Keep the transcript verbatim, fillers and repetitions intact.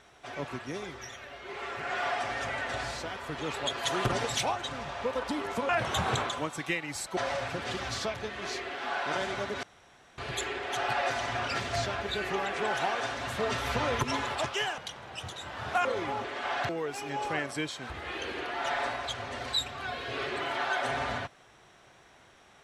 of the game. Sat for just like three minutes. Harden with a deep foot. Once again, he scored. fifteen seconds remaining of the second differential. Harden for three again. Scores in transition.